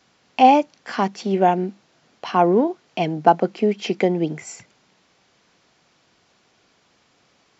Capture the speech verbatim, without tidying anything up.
Air Karthira Paru and Barbecue Chicken Wings